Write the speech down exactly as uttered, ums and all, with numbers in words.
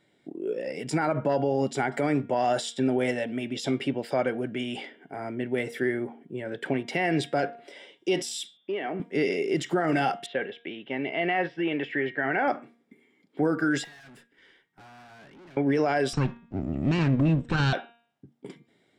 It's not a bubble. It's not going bust in the way that maybe some people thought it would be uh, midway through, you know, the twenty tens, but it's, you know, it's grown up, so to speak. And, and as the industry has grown up, workers have, uh, you know, realized, like, man, we've got